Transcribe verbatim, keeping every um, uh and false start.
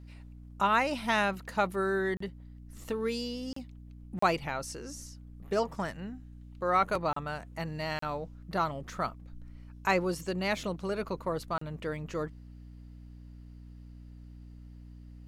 I have covered three White Houses, Bill Clinton, Barack Obama, and now Donald Trump. I was the national political correspondent during George